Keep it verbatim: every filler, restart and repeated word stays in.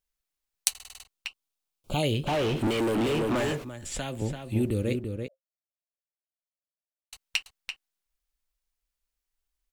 Kae neno le ma savo yudore